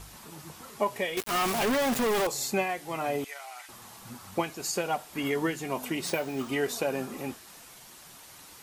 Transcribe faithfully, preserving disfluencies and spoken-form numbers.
Okay, um, I ran into a little snag when I uh, went to set up the original three seventy gear set in, in